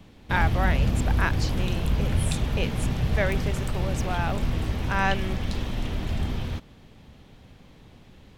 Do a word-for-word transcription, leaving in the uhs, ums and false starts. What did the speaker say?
our brains, but actually it's it's very physical as well. Um,